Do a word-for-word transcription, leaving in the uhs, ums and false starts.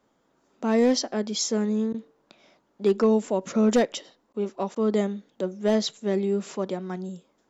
Buyers are discerning. They go for projects which offer them the best value for their money.